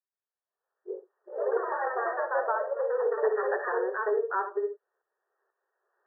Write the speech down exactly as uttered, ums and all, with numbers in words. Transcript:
आप